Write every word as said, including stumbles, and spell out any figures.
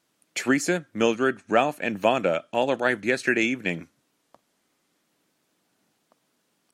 Teresa, Mildred, Ralph and Vonda all arrived yesterday evening.